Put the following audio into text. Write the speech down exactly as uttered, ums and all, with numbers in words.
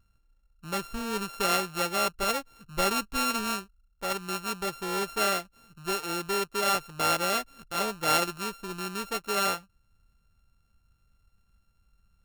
मशहूर शैल जगह पर बड़ी भीड़ ही, पर मिगी बफसोस है जे ओह्दे इतिहास बारै अऊं गाइड गी सुनी निं सकेआ।